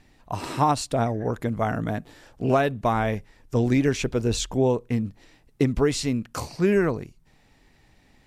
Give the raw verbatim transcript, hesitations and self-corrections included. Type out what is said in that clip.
a hostile work environment led by the leadership of this school in embracing clearly